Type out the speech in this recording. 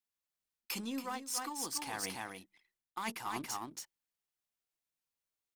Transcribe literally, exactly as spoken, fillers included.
Can you Can write you scores, write scores Carrie? Carrie? I can't. I can't.